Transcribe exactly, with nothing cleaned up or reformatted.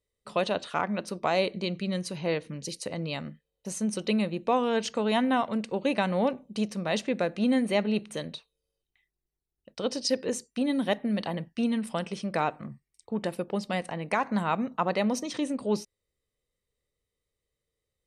Kräuter tragen dazu bei, den Bienen zu helfen, sich zu ernähren. Das sind so Dinge wie Borretsch, Koriander und Oregano, die zum Beispiel bei Bienen sehr beliebt sind. Der dritte Tipp ist, Bienen retten mit einem bienenfreundlichen Garten. Gut, dafür muss man jetzt einen Garten haben, aber der muss nicht riesengroß sein.